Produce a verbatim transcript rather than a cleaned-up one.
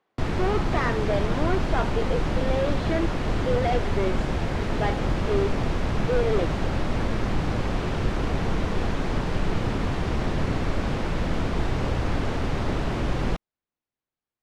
For Camden, most of the installations still exist, but is derelict.